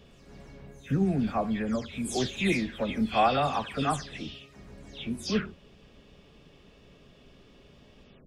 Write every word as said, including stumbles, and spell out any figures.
Nun haben wir noch die Osiris von Impala achtundachtzig. Die